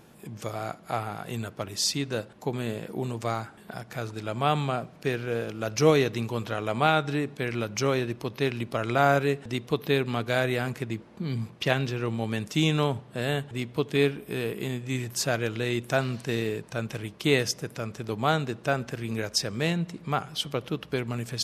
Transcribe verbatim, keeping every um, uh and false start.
va a, in Aparecida, come uno va a casa della mamma per la gioia di incontrare la madre, per la gioia di potergli parlare, di poter magari anche di piangere un momentino, eh, di poter eh, indirizzare a lei tante, tante richieste, tante domande, tanti ringraziamenti, ma soprattutto per manifestare